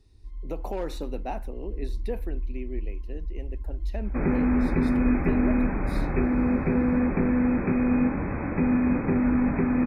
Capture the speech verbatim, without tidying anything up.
The course of the battle is differently related in the contemporaneous historical records.